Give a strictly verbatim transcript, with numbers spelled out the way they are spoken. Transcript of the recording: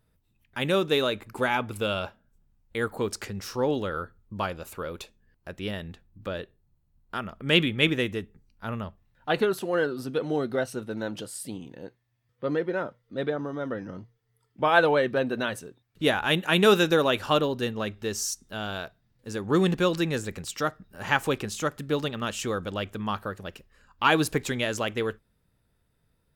I know they like grab the air quotes controller by the throat at the end, but I don't know. Maybe, maybe they did. I don't know. I could have sworn it was a bit more aggressive than them just seeing it, but maybe not. Maybe I'm remembering wrong. But either way, Ben denies it. Yeah, I I know that they're like huddled in like this. Uh, is it ruined building? Is it a construct a halfway constructed building? I'm not sure, but like the Makkar, like I was picturing it as like they were